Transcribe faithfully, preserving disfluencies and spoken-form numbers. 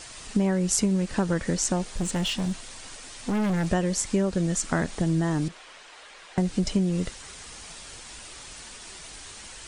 Mary soon recovered her self-possession. Women are better skilled in this art than men, and continued,